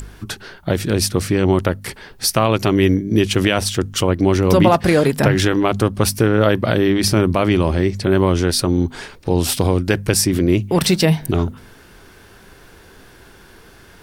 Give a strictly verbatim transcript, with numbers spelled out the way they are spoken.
aj, aj s tou firmou, tak stále tam je niečo viac, čo človek môže robiť. To bola priorita. Takže ma to proste aj, aj vyslovene bavilo, hej. To nebolo, že som bol z toho depresívny. Určite. No.